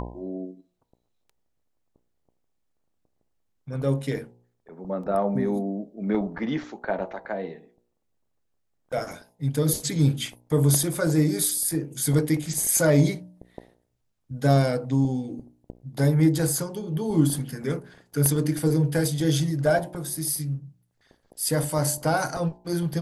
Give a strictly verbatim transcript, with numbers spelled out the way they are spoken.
O- Mandar o quê? Eu vou mandar o meu, O- o meu grifo, cara, atacar ele. Tá. Então é o seguinte, para você fazer isso, você você vai ter que sair da, do, da imediação do, do urso, entendeu? Então você vai ter que fazer um teste de agilidade para você se, se afastar ao mesmo tempo